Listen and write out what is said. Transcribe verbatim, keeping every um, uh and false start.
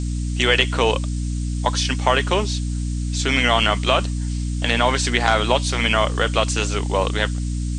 theoretical oxygen particles swimming around in our blood. And then obviously we have lots of them in our red blood cells as well. We have